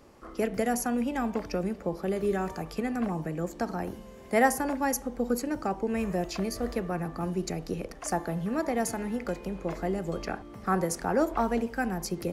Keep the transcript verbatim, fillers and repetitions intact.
երբ դերասանուհին ամբողջովին փոխել էր իր արտաքինը նմանվելով տղայի։ Դերասանուհու այս փոփոխությունը կապում էին վերջինիս հոգեբանական վիճակի հետ, սակայն հիմա դերասանուհին կրկին փոխել է ոճը, հանդես գալով ավելի կանացի